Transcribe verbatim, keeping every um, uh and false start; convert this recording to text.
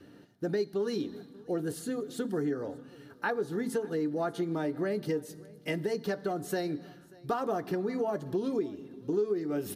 the make-believe or the su- superhero. I was recently watching my grandkids, and they kept on saying, Baba, can we watch Bluey? Bluey was